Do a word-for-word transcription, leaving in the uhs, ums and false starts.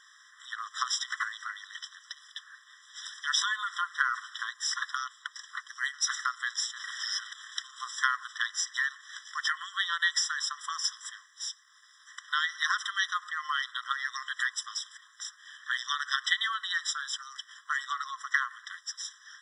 you know, costing very, very little indeed. They're silent on carbon tax, I thought, like the Greens are convinced you should put carbon tax again, but you're moving on excise on fossil fuels. Now, you have to make up your mind on how you're going to tax fossil fuels. Are you going to continue on the excise route, or are you going to go for carbon taxes?